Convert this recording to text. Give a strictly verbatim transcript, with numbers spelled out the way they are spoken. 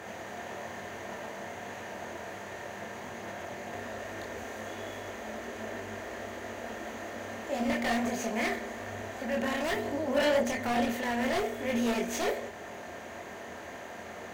எண்ணெய் காஞ்சிச்சுங்க. இப்போ பாருங்கள், ஊற வச்ச காலிஃப்ளவர் ரெடி ஆயிடுச்சு.